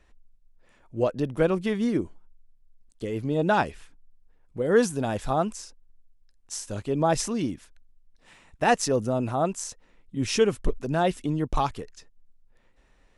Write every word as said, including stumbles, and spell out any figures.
What did Gretel give you? Gave me a knife. Where is the knife, Hans? Stuck in my sleeve. That's ill done, Hans. You should have put the knife in your pocket.